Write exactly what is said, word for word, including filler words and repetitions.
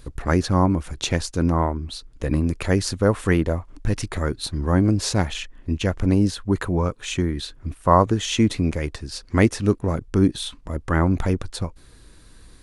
for plate armour for chest and arms. Then in the case of Elfrida, petticoats and Roman sash in Japanese wickerwork shoes, and father's shooting gaiters made to look like boots by brown paper top.